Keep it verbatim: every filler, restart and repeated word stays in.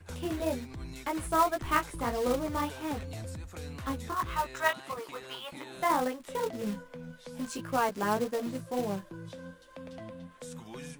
came in and saw the pack saddle over my head. I thought how dreadful it would be if it fell and killed me, and she cried louder than before.